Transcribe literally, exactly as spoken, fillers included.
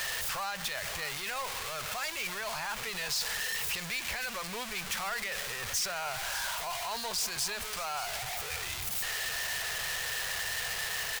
project. Uh, you know, uh, finding real happiness can be kind of a moving target. It's uh, almost as if uh,